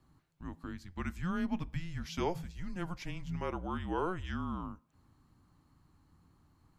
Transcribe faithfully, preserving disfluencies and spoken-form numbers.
Real crazy. But if you're able to be yourself, if you never change no matter where you are, you're